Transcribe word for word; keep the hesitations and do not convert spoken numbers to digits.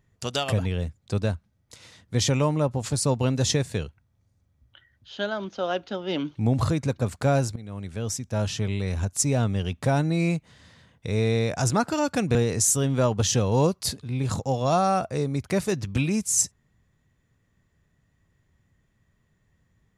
תודה רבה. כנראה, תודה. ושלום לפרופסור ברנדה שפר. שלום, צהריים טובים. מומחית לקווקז מן האוניברסיטה של הצי האמריקני. אז מה קרה כאן ב-עשרים וארבע שעות? לכאורה מתקפת בליץ